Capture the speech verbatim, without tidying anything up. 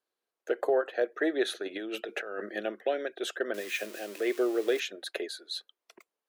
The court had previously used the term in employment discrimination and labor relations cases.